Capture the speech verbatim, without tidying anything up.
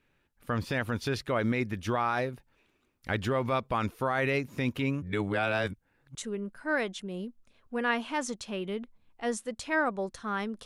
from San Francisco. I made the drive. I drove up on Friday thinking to encourage me when I hesitated as the terrible time